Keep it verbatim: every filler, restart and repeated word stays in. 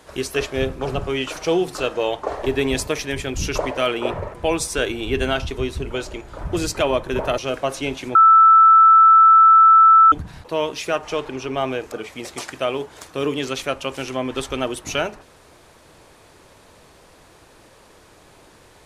Jesteśmy, można powiedzieć, w czołówce, bo jedynie sto siedemdziesiąt trzy szpitali w Polsce i jedenaście w województwie lubelskim uzyskało akredytację, że pacjenci mogą. To świadczy o tym, że mamy w świdnickim szpitalu, to również zaświadcza o tym, że mamy doskonały sprzęt.